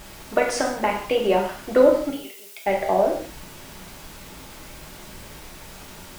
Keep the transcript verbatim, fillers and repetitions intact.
but some bacteria don't need it at all.